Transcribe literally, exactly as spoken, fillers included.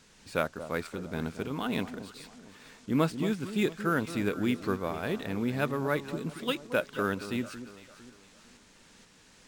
sacrifice for the benefit of my interests. You must use the fiat currency that we provide, and we have a right to inflate that currency